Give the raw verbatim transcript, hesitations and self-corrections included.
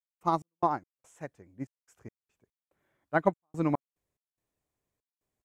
Phase Nummer eins, das Setting, die ist extrem wichtig. Dann kommt Phase Nummer